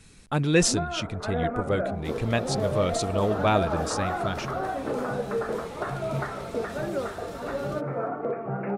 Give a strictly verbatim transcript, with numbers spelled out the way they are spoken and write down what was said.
And listen, she continued provokingly, commencing a verse of an old ballad in the same fashion.